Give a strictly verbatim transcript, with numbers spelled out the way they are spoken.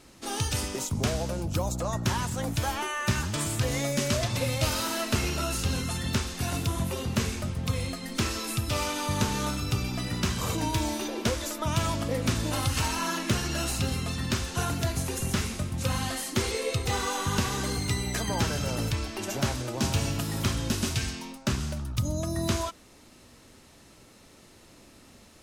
It's more than just a passing fantasy.